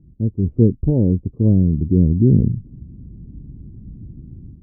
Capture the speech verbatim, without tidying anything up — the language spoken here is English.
After a short pause, the crying began again.